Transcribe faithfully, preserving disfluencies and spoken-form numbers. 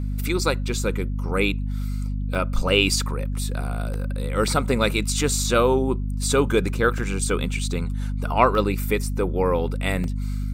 It feels like just like a great uh, play script uh, or something. Like it's just so so good. The characters are so interesting. The art really fits the world, and